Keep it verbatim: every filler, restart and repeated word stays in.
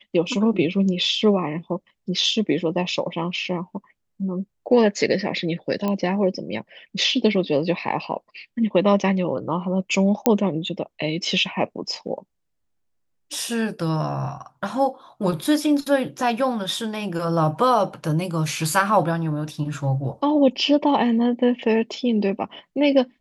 有时候，比如说你试完，然后你试，比如说在手上试，然后可能过了几个小时，你回到家或者怎么样，你试的时候觉得就还好，那你回到家，你有闻到它的中后调，你觉得哎，其实还不错。是的，然后我最近最在用的是那个 La b u b 的那个十三号，我不知道你有没有听说过。哦，我知道 Another Thirteen 对吧？那个